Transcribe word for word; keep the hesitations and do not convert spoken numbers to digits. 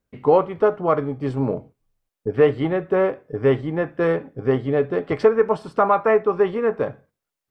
Ειδικότητα του αρνητισμού. Δεν γίνεται, δεν γίνεται, δεν γίνεται. Και ξέρετε πώς σταματάει το δεν γίνεται?